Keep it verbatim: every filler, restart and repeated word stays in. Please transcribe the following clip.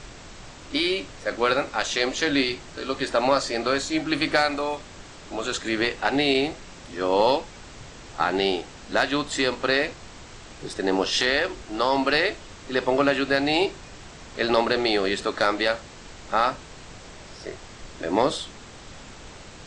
Y, ¿se acuerdan? Hashem Sheli. Entonces lo que estamos haciendo es simplificando. ¿Cómo se escribe? Ani, yo, Ani. La Yud siempre, pues tenemos Shem, nombre, y le pongo la Yud de Ani, el nombre mío, y esto cambia a, sí, ¿vemos?